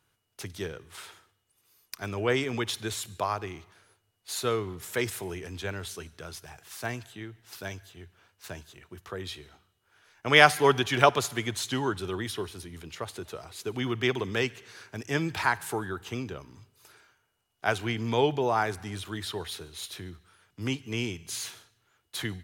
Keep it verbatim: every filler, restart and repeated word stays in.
to give. And the way in which this body so faithfully and generously does that. Thank you, thank you, thank you. We praise you. And we ask, Lord, that you'd help us to be good stewards of the resources that you've entrusted to us, that we would be able to make an impact for your kingdom as we mobilize these resources to meet needs, to